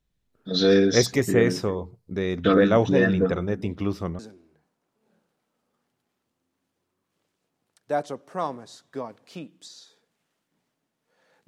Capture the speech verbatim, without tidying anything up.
Es Entonces, que es eh, eso, del, yo lo del auge del entiendo. internet incluso, ¿no? That's a promise God keeps.